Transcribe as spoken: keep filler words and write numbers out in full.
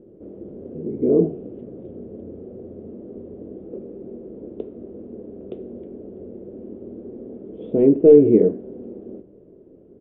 There we go. Same thing here.